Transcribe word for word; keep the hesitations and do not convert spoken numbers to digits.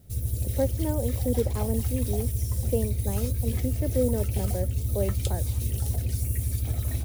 The personnel included Alan Peavy, James Knight, and future Blue Notes member Boyd Park.